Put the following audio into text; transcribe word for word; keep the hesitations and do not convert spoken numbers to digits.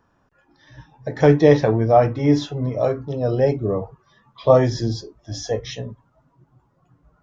A codetta with ideas from the opening allegro closes the section.